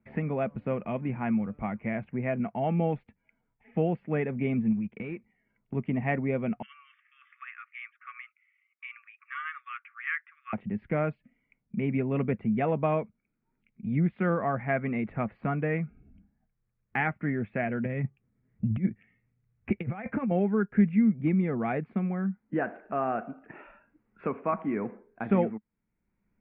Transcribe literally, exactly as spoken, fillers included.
single episode of the High Motor Podcast. We had an almost full slate of games in Week eight. Looking ahead, we have an almost full slate of games coming in Week nine. A lot to react to, a lot to discuss, maybe a little bit to yell about. You, sir, are having a tough Sunday after your Saturday. Do, if I come over, could you give me a ride somewhere? Yes. Uh, so fuck you. I so,